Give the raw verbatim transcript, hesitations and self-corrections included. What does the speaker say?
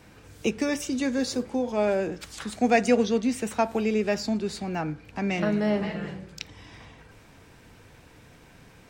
Et que si Dieu veut secours, euh, tout ce qu'on va dire aujourd'hui, ce sera pour l'élévation de son âme. Amen. Amen.